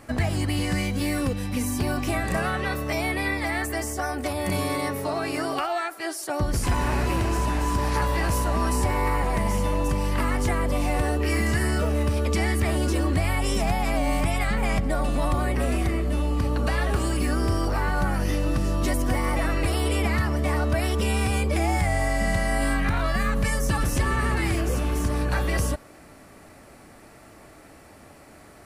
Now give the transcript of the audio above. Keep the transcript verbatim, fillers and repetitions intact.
baby with you, cause you can't love nothing unless there's something in it for you. Oh, I feel so sorry, I feel so sad. I tried to help you, it just made you mad, yeah. And I had no warning about who you are. Just glad I made it out without breaking down. Oh, I feel so sorry, I feel so